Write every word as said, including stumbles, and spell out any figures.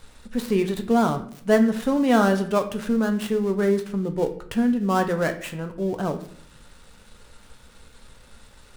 perceived at a glance. Then the filmy eyes of Doctor Fu Manchu were raised from the book, turned in my direction, and all else